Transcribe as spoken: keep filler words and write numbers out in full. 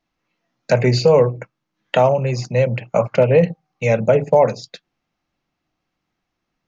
The resort town is named after a nearby forest.